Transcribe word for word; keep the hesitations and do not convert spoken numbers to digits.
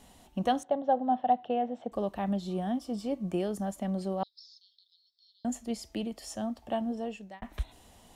Então, se temos alguma fraqueza, se colocarmos diante de Deus, nós temos o auxílio do Espírito Santo para nos ajudar